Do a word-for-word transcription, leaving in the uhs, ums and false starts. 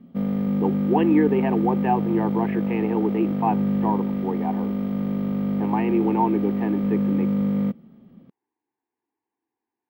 The one year they had a one thousand yard rusher, Tannehill was eight and five as a starter before he got hurt. And Miami went on to go ten and six and make